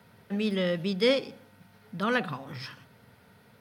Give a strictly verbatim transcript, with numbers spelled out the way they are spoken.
mis le bidet dans la grange.